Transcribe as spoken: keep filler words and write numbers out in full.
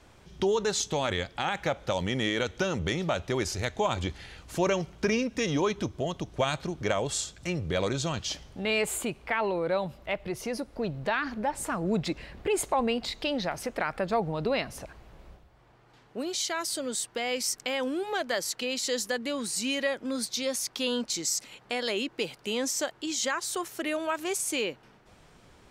toda a história. A capital mineira também bateu esse recorde. Foram trinta e oito vírgula quatro graus em Belo Horizonte. Nesse calorão, é preciso cuidar da saúde, principalmente quem já se trata de alguma doença. O inchaço nos pés é uma das queixas da Delzira nos dias quentes. Ela é hipertensa e já sofreu um A V C.